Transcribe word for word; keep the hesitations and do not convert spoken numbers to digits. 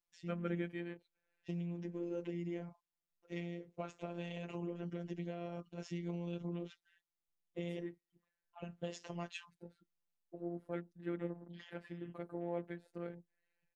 Nombre que tienes, sin ningún tipo de duda te diría eh, pasta de rulos, en plan típica, así como de rulos. Eh, al pesto, macho. Uf, al- yo creo que así nunca como al pesto, eh.